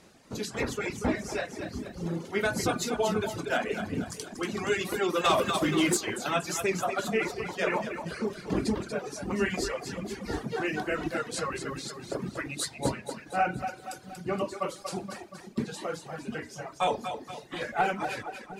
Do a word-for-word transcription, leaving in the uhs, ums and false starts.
Just literally ten seconds. We've had such a wonderful day. We can really feel the love between you two. And I just think that yeah, we talked about this. I'm really sorry. Really, very, very sorry. So we're bringing you some wine. Um, you're not supposed to talk. You're just supposed to have the drinks out. Oh, oh, oh. Yeah. Um,